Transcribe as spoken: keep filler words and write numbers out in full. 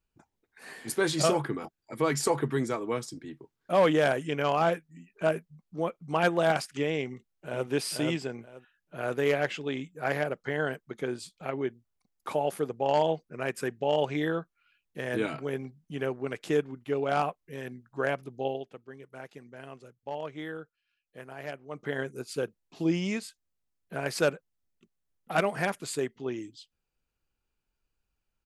Especially uh, soccer, man. I feel like soccer brings out the worst in people. Oh yeah, you know, I, I what, my last game uh, this season, uh, they actually, I had a parent because I would call for the ball and I'd say ball here, and yeah. when you know when a kid would go out and grab the ball to bring it back in bounds, I'd ball here, and I had one parent that said please, and I said I don't have to say please.